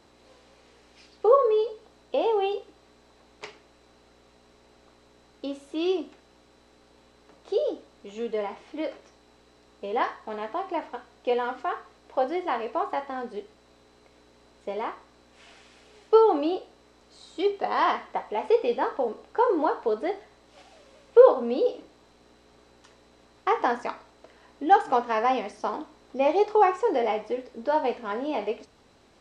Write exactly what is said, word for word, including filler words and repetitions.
Fourmi. Eh oui. Ici, qui joue de la flûte? Et là, on attend que l'enfant produise la réponse attendue. C'est la fourmi. Super! Tu as placé tes dents pour, comme moi pour dire fourmi. Attention, lorsqu'on travaille un son, les rétroactions de l'adulte doivent être en lien avec